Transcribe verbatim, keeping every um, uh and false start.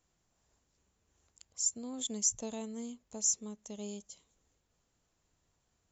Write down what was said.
с нужной стороны посмотреть